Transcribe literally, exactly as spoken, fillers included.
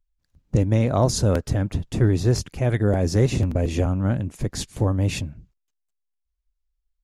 They may also attempt to resist categorization by genre and fixed formation.